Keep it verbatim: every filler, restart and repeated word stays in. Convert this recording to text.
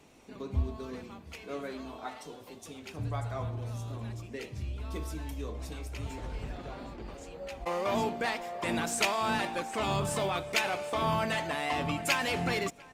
Boogie with those, you already know October fifteenth. Come rock out with us. Um, that Poughkeepsie, New York, Chance Steve. Roll back, then I saw her at the club, so I got a phone at night every time they play this.